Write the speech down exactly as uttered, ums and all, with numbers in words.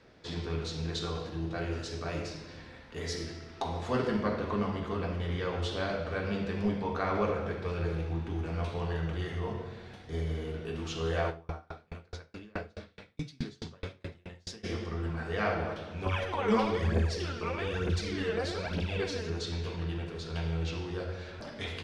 de los ingresos tributarios de ese país. Es decir, como fuerte impacto económico, la minería usa realmente muy poca agua respecto de la agricultura, no pone en riesgo eh, el uso de agua en otras actividades. Y Chile es un país que tiene serios problemas de agua, no es Colombia, es decir, el promedio de Chile de las zonas mineras es de doscientos milímetros al año de lluvia. Es